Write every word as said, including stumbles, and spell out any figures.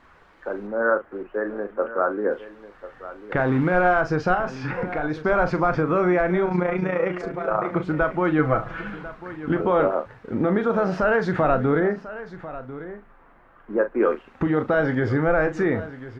Καλημέρα στους Έλληνες της Αυστραλίας. Καλημέρα σε εσάς, καλησπέρα σε εμάς εδώ, διανύουμε, είναι έξι παρά είκοσι το απόγευμα. Λοιπόν, νομίζω θα σας αρέσει η Φαραντούρη. Γιατί όχι. Που γιορτάζει και σήμερα, έτσι.